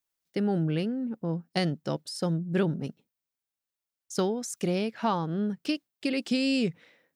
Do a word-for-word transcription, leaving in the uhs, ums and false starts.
til mumling og endte opp som brumming. Så skrek hanen kikkeliky,